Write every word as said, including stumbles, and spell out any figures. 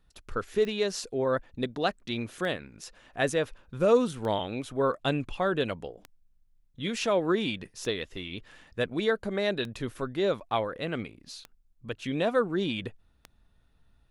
perfidious, or neglecting friends, as if those wrongs were unpardonable. You shall read, saith he, that we are commanded to forgive our enemies, but you never read,